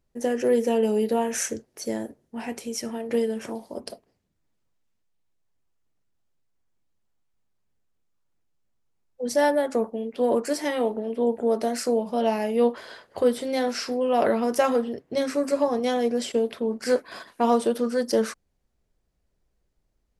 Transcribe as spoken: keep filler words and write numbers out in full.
在这里再留一段时间，我还挺喜欢这里的生活的。我现在在找工作，我之前有工作过，但是我后来又回去念书了，然后再回去念书之后，我念了一个学徒制，然后学徒制结束。